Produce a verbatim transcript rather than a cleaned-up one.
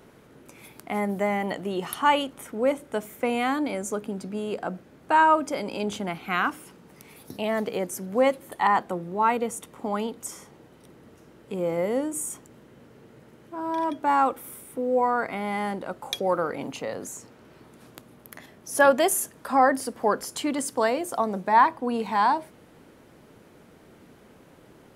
And then the height with the fan is looking to be about an inch and a half. And its width at the widest point is about four and a quarter inches. So this card supports two displays. On the back we have